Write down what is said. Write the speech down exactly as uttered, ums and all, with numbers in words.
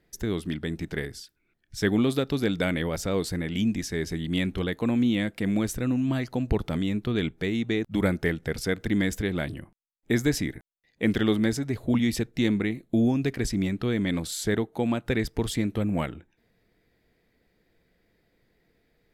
este dos mil veintitrés. Según los datos del DANE basados en el índice de seguimiento a la economía, que muestran un mal comportamiento del P I B durante el tercer trimestre del año. Es decir, entre los meses de julio y septiembre hubo un decrecimiento de menos cero coma tres por ciento anual.